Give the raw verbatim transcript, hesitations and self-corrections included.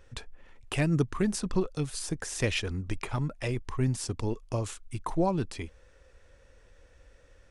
Can the principle of succession become a principle of equality?